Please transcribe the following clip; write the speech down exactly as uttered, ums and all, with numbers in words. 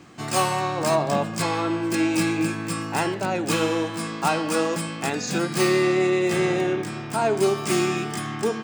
Call upon me, and I will, I will answer him. I will be